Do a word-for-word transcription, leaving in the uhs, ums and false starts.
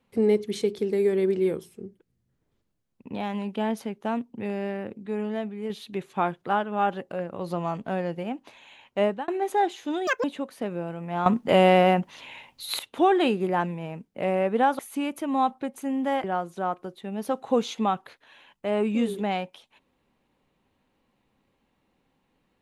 net bir şekilde görebiliyorsun. Yani gerçekten e, görülebilir bir farklar var, e, o zaman öyle diyeyim. E, ben mesela şunu yapmayı çok seviyorum ya. E, sporla ilgilenmeyi. E, biraz anksiyete muhabbetinde biraz rahatlatıyor. Mesela koşmak, e, Hmm. yüzmek.